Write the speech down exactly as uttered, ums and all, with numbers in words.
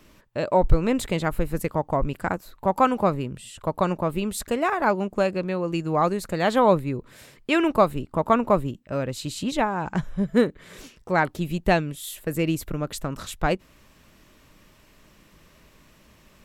Uh, ou pelo menos quem já foi fazer cocó micado. Cocó nunca ouvimos. Cocó nunca ouvimos. Se calhar algum colega meu ali do áudio, se calhar já ouviu. Eu nunca ouvi. Cocó nunca ouvi. Agora xixi já. Claro que evitamos fazer isso por uma questão de respeito.